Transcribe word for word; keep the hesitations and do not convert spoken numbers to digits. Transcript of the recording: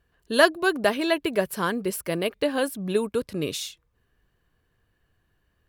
لَگ بَگ دَہہِ لَٹہِ گژھان ڈسکَنیکٹ حظ بلیوٗٹُتھ نِش۔